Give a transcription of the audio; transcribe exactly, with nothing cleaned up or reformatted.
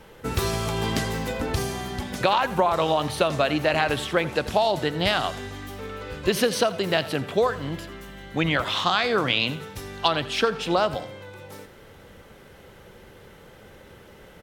God brought along somebody that had a strength that Paul didn't have. This is something that's important when you're hiring on a church level.